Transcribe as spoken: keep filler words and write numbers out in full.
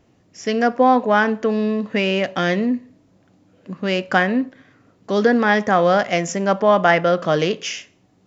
Singapore Kwangtung Hui Hui Kuan Golden Mile Tower and Singapore Bible College